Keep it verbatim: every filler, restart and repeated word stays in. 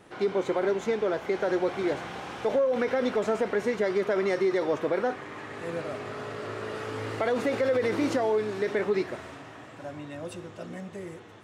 El tiempo se va reduciendo, las fiestas de Huaquillas. Los juegos mecánicos hacen presencia aquí en esta avenida diez de agosto, ¿verdad? Es verdad. ¿Para usted qué le beneficia o le perjudica? Para mi negocio totalmente